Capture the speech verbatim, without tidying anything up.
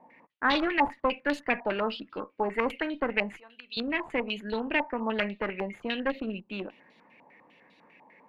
Hay un aspecto escatológico, pues esta intervención divina se vislumbra como la intervención definitiva.